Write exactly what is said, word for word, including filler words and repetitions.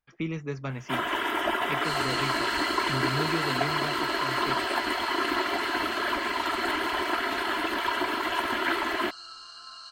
perfiles desvanecidos, ecos de risas, murmullo de lenguas extranjeras.